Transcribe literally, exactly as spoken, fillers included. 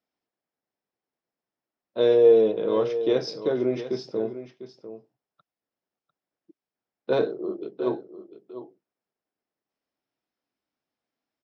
É, eu acho que essa que é a grande questão. É, eu eu